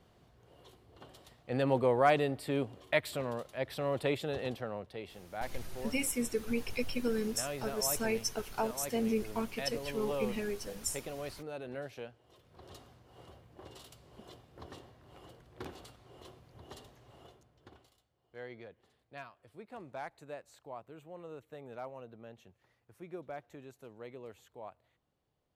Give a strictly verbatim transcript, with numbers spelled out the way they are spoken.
And then we'll go right into external, external rotation and internal rotation, back and forth. This is the Greek equivalent of a site of outstanding architectural inheritance. Taking away some of that inertia. Very good. Now, if we come back to that squat, there's one other thing that I wanted to mention. If we go back to just a regular squat,